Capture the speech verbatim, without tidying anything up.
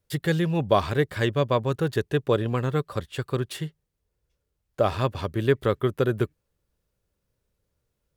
ଆଜିକାଲି ମୁଁ ବାହାରେ ଖାଇବା ବାବଦ ଯେତେ ପରିମାଣର ଖର୍ଚ୍ଚ କରୁଛି, ତାହା ଭାବିଲେ ପ୍ରକୃତରେ ଦୁଃ